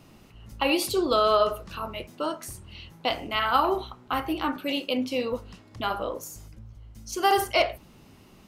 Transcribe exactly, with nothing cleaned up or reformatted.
I used to love comic books, but now I think I'm pretty into novels. So that is it